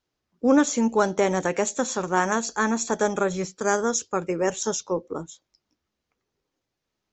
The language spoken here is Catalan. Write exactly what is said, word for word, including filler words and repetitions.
Una cinquantena d'aquestes sardanes han estat enregistrades per diverses cobles.